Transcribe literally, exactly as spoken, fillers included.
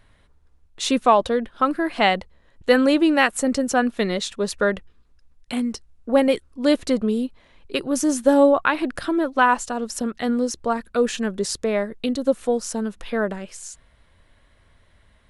She faltered, hung her head, then leaving that sentence unfinished, whispered, "And when it lifted me, it was as though I had come at last out of some endless black ocean of despair into the full sun of paradise."